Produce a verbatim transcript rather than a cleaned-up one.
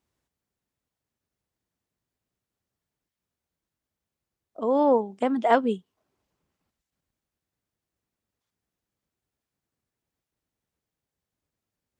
أوه! جامد أوي.